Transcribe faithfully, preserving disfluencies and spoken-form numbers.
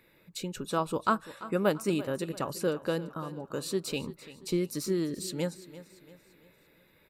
清楚知道说啊，原本自己的这个角色跟呃某个事情其实只是什么样